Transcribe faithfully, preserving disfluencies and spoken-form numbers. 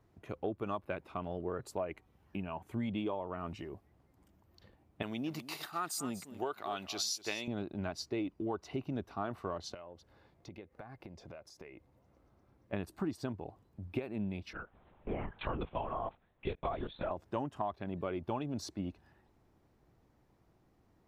to open up that tunnel where it's like, you know, three D all around you. And we need to constantly work on just staying in that state or taking the time for ourselves to get back into that state. And it's pretty simple. Get in nature. Turn the phone off. Get by yourself. Don't talk to anybody. Don't even speak.